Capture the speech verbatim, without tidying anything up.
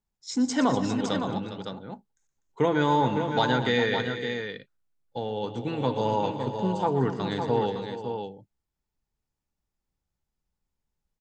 신체만 없는 거잖아요. 그러면 만약에 만약에 어 누군가가 교통사고를 당해서